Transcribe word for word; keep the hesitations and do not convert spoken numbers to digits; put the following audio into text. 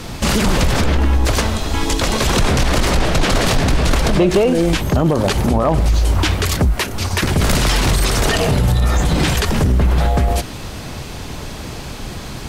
Benci? Não, velho, moral.